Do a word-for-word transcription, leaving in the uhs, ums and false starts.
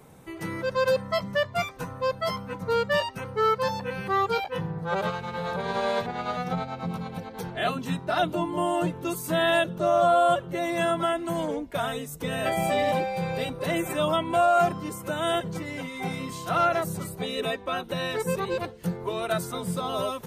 É um ditado muito certo, quem ama nunca esquece. Quem tem seu amor distante, chora, suspira e padece. Coração sofre